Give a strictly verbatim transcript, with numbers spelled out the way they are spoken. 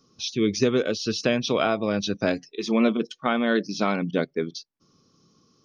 to exhibit a substantial avalanche effect is one of its primary design objectives.